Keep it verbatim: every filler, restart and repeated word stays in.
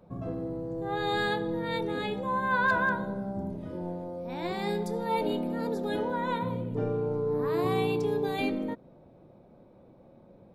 And I laugh, and when he comes my way, I do my best.